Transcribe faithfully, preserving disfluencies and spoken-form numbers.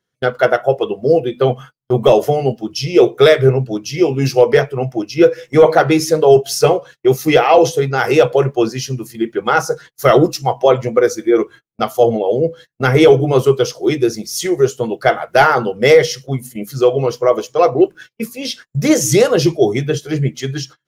na época da Copa do Mundo, então o Galvão não podia, o Kleber não podia, o Luiz Roberto não podia, eu acabei sendo a opção, eu fui à Áustria e narrei a pole position do Felipe Massa, foi a última pole de um brasileiro na Fórmula um, narrei algumas outras corridas em Silverstone, no Canadá, no México, enfim, fiz algumas provas pela Globo e fiz dezenas de corridas transmitidas